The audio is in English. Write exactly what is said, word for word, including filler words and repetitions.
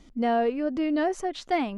No, you'll do no such thing.